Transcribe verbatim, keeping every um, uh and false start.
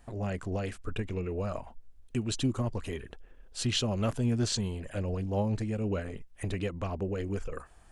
like life particularly well. It was too complicated. She saw nothing of the scene and only longed to get away and to get Bob away with her.